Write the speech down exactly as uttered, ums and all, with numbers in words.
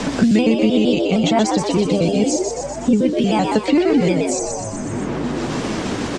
Maybe in just a few days, he would be at the pyramids.